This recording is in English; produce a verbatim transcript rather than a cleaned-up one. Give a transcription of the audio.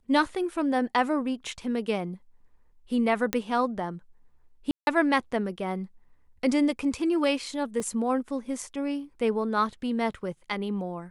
Nothing from them ever reached him again. He never beheld them. He never met them again, and in the continuation of this mournful history they will not be met with any more.